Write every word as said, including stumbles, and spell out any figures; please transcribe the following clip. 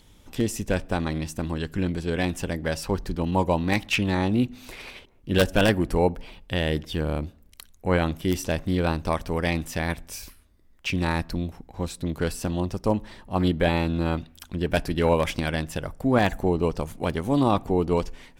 készítettem, megnéztem, hogy a különböző rendszerekben ezt hogy tudom magam megcsinálni, illetve legutóbb egy ö, olyan készlet nyilvántartó rendszert csináltunk, hoztunk össze, mondhatom, amiben ö, ugye be tudja olvasni a rendszer a kú er kódot, a, vagy a vonalkódot,